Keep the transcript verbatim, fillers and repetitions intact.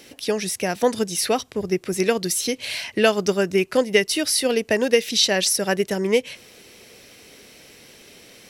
qui ont jusqu'à vendredi soir pour déposer leur dossier. L'ordre des candidatures sur les panneaux d'affichage sera déterminé